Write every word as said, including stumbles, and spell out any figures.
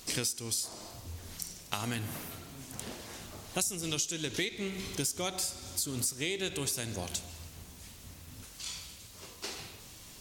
Christus. Amen. Lasst uns in der Stille beten, bis Gott zu uns redet durch sein Wort.